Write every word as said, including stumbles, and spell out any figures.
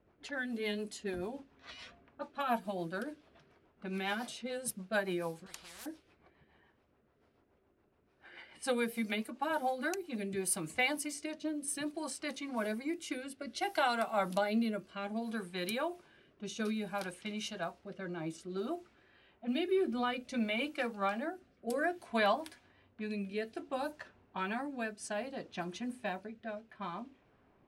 turned into a pot holder to match his buddy over here. So if you make a pot holder, you can do some fancy stitching, simple stitching, whatever you choose, but check out our binding a pot holder video to show you how to finish it up with our nice loop. And maybe you'd like to make a runner or a quilt. You can get the book on our website at junction fabric dot com.